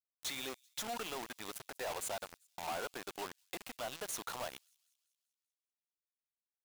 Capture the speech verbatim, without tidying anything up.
കൊച്ചിയിലെ ചൂടുള്ള ഒരു ദിവസത്തിന്റെ അവസാനം മഴ പെയ്തപ്പോൾ എനിക്ക് നല്ല സുഖമായി.